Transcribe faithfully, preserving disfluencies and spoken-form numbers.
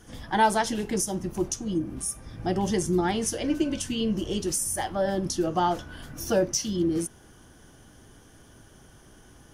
And I was actually looking something for twins. My daughter is nine, so anything between the age of seven to about thirteen is